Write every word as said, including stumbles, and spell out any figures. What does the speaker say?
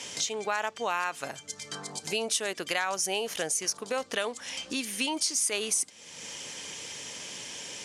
em Guarapuava, vinte e oito graus em Francisco Beltrão e vinte e seis